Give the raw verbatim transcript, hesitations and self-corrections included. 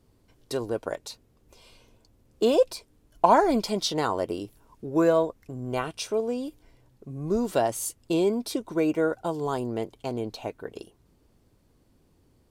deliberate. It, our intentionality will naturally move us into greater alignment and integrity.